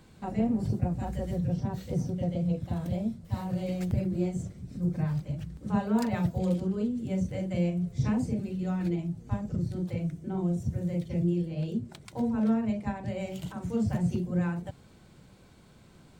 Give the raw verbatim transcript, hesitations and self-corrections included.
Avem o suprafață de vreo șapte sute de hectare care trebuie lucrate. Valoarea podului este de șase milioane patru sute nouăsprezece mii lei, o valoare care a fost asigurată